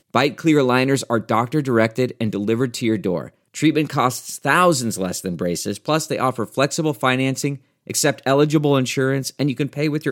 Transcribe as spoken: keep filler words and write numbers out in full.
Bite Clear aligners are doctor-directed and delivered to your door. Treatment costs thousands less than braces, plus they offer flexible financing, accept eligible insurance, and you can pay with your